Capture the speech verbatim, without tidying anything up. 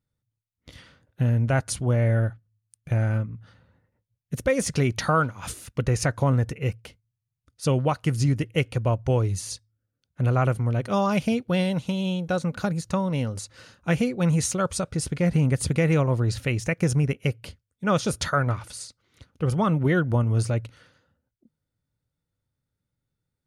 And that's where um, it's basically turn off, but they start calling it the ick. So what gives you the ick about boys? And a lot of them were like, oh, I hate when he doesn't cut his toenails. I hate when he slurps up his spaghetti and gets spaghetti all over his face. That gives me the ick. You know, it's just turn-offs. There was one weird one was like,